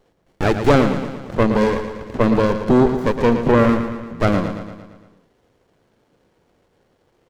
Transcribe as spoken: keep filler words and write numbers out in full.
I jumped from the, from the pool second floor down.